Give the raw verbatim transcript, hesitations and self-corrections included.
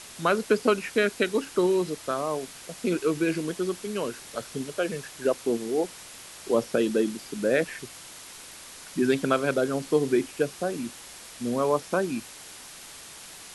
Mas o pessoal diz que é, que é gostoso e tal. Assim, eu vejo muitas opiniões. Assim, muita gente que já provou o açaí daí do Sudeste dizem que na verdade é um sorvete de açaí. Não é o açaí.